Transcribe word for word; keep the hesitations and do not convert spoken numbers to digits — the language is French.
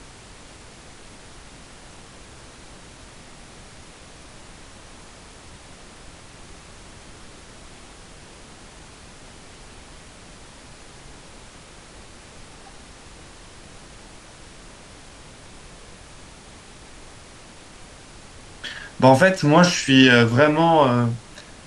Bah, en fait, moi, je suis euh, vraiment, euh,